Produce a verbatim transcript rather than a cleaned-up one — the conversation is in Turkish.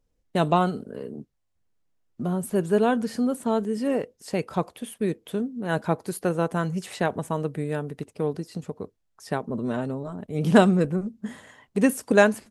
Ya ben ben sebzeler dışında sadece şey kaktüs büyüttüm. Yani kaktüs de zaten hiçbir şey yapmasan da büyüyen bir bitki olduğu için çok şey yapmadım yani ona ilgilenmedim. Bir de sukulent